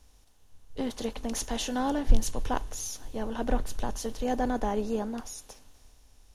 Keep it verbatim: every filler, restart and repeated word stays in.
Utryckningspersonalen finns på plats. Jag vill ha brottsplatsutredarna där genast.